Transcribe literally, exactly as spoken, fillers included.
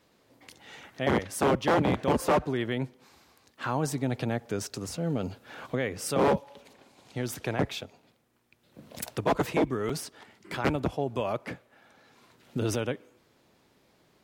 Anyway, so journey, don't stop believing. How is he going to connect this to the sermon? Okay, so here's the connection. The book of Hebrews, kind of the whole book, there's a